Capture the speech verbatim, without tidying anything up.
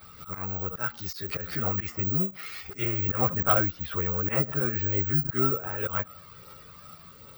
un retard qui se calcule en décennies. Et évidemment, je n'ai pas réussi. Soyons honnêtes, je n'ai vu qu'à l'heure actuelle